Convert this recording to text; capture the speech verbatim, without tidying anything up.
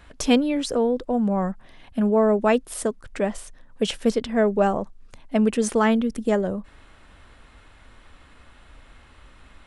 ten years old or more, and wore a white silk dress which fitted her well, and which was lined with yellow.